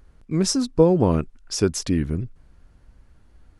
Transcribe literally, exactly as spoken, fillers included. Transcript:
"Missus Beaumont," said Stephen.